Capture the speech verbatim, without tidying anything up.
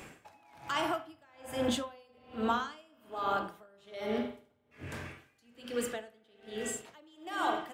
I hope you guys enjoyed my vlog version. Do you think it was better than J P's? I mean, no.